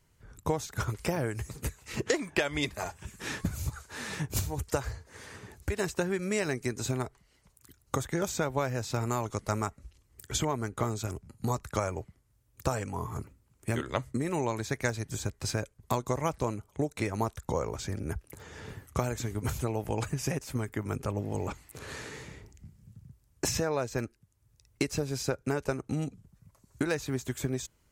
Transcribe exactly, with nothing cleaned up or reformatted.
koskaan käynyt. Enkä minä. Mutta pidän sitä hyvin mielenkiintoisena, koska jossain vaiheessahan alkoi tämä Suomen kansan matkailu Thaimaahan. Ja Kyllä. minulla oli se käsitys, että se alkoi raton lukijamatkoilla sinne kahdeksankymmentäluvulla ja seitsemänkymmentäluvulla. Sellaisen, itse asiassa näytän yleissivistykseni